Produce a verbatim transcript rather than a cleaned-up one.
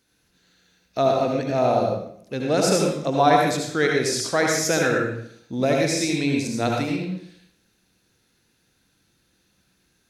Uh, uh, unless a, a life is, is Christ-centered, legacy means nothing.